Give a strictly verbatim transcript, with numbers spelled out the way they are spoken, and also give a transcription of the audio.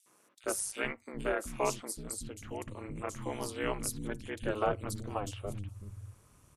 Das Senckenberg-Forschungsinstitut und Naturmuseum ist Mitglied der Leibniz-Gemeinschaft.